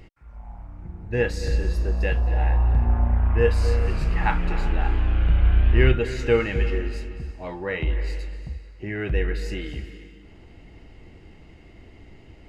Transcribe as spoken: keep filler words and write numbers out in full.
This is the Dead Land. This is Cactus Land. Here the stone images are raised. Here they receive